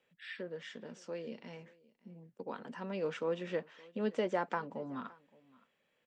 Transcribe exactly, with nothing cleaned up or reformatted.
是的，是的，所以哎，嗯，不管了，他们有时候就是因为在家办公嘛，